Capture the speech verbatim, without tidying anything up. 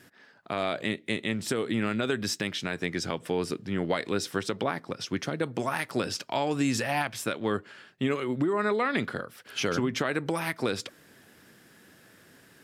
Uh, and, and so, you know, another distinction I think is helpful is, you know, whitelist versus a blacklist. We tried to blacklist all these apps that were, you know, we were on a learning curve. Sure. So we tried to blacklist